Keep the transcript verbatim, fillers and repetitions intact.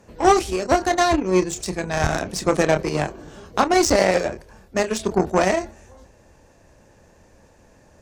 Όχι, εγώ έκανα άλλου είδους ψυχανα... ψυχοθεραπεία. Άμα είσαι μέλος του Κουκουέ,